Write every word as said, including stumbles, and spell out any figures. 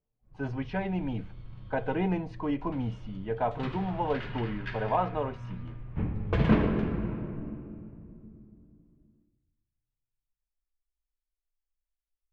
Це звичайний міф Катерининської комісії, яка придумувала історію переважно Росії.